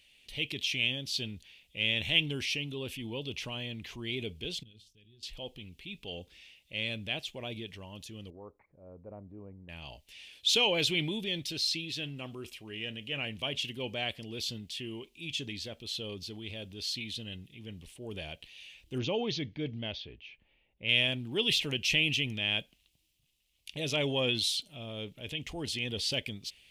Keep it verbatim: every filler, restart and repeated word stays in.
take a chance and, and hang their shingle, if you will, to try and create a business that is helping people. And that's what I get drawn to in the work uh, that I'm doing now. So as we move into season number three, and again, I invite you to go back and listen to each of these episodes that we had this season and even before that. There's always a good message, and really started changing that as I was, uh, I think, towards the end of second